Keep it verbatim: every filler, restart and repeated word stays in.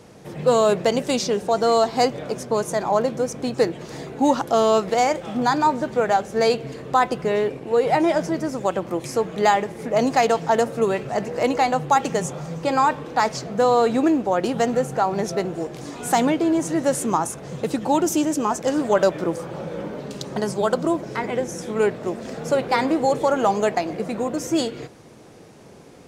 uh, beneficial for the health experts and all of those people who uh, wear none of the products like particle, and also it is waterproof. So blood, any kind of other fluid, any kind of particles cannot touch the human body when this gown has been worn. Simultaneously, this mask, if you go to see this mask, it is waterproof. It is waterproof and it is fluid proof. So it can be worn for a longer time. If you go to see,